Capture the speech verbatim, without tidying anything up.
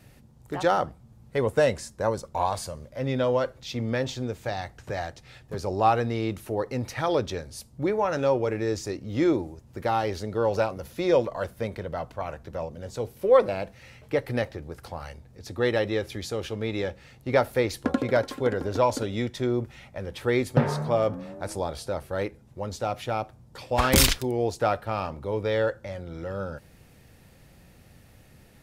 Good Definitely. job. Hey, well, thanks. That was awesome. And you know what? She mentioned the fact that there's a lot of need for intelligence. We want to know what it is that you, the guys and girls out in the field, are thinking about product development. And so for that, get connected with Klein. It's a great idea through social media. You got Facebook, you got Twitter, there's also YouTube and the Tradesman's Club. That's a lot of stuff, right? One-stop shop, Klein Tools dot com. Go there and learn.